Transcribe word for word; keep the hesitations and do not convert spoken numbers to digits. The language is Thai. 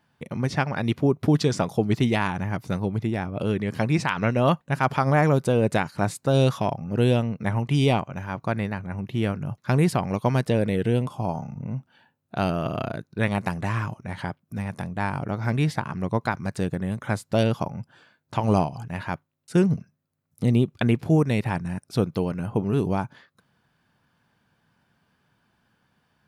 ไม่ช่างอันนี้พูดพูดเชิงสังคมวิทยานะครับสังคมวิทยาว่าเออเนี่ยครั้งที่สามแล้วเนอะนะครับครั้งแรกเราเจอจากคลัสเตอร์ของเรื่องนักท่องเที่ยวนะครับก็ในหนักนักท่องเที่ยวเนอะครั้งที่สองเราก็มาเจอในเรื่องของเอ่อแรงงานต่างด้าวนะครับแรงงานต่างด้าวแล้วครั้งที่สามเราก็กลับมาเจอกันในเรื่องคลัสเตอร์ของทองหล่อนะครับซึ่งอันนี้อันนี้พูดในฐานะส่วนตัวเนอะผมรู้สึกว่า